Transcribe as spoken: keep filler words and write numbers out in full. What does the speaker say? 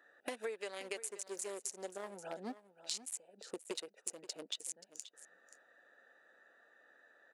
Every villain gets his deserts in the long run, she said with bitter sententiousness.